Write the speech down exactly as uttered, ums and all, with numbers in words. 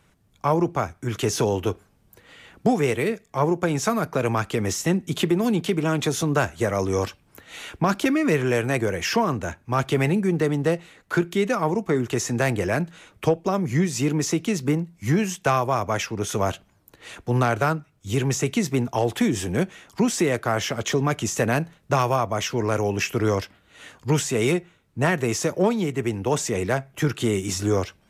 Avrupa ülkesi oldu. Bu veri Avrupa İnsan Hakları Mahkemesi'nin iki bin on iki bilançosunda yer alıyor. Mahkeme verilerine göre şu anda mahkemenin gündeminde kırk yedi Avrupa ülkesinden gelen toplam yüz yirmi sekiz bin yüz dava başvurusu var. Bunlardan yirmi sekiz bin altı yüzünü Rusya'ya karşı açılmak istenen dava başvuruları oluşturuyor. Rusya'yı neredeyse on yedi bin dosyayla Türkiye izliyor.